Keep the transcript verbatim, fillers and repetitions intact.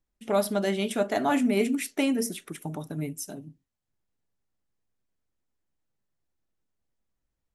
próxima da gente, ou até nós mesmos, tendo esse tipo de comportamento, sabe?